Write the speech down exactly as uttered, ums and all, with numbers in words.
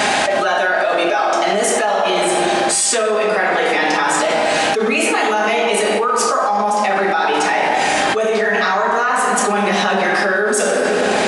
leather Obi belt, and this belt is so incredibly fantastic. The reason I love it is it works for almost every body type. Whether you're an hourglass, it's going to hug your curves